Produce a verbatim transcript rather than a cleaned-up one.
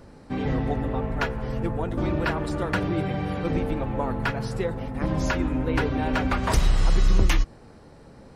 Holding my breath and wondering when I would start breathing or leaving a mark when I stare at the ceiling late at night. I've been doing this